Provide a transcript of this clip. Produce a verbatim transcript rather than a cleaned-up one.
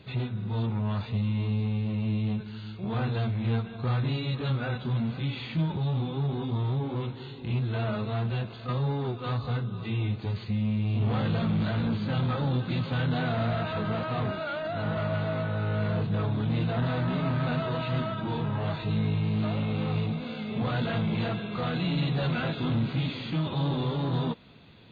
حب الرحيم. ولم يبق لي دمعة في الشؤون إلا غدت فوق خدي تسيل. ولم أنس موقفنا أحبط لولا ممن أحب الرحيم. ولم يبق لي دمعة في الشؤون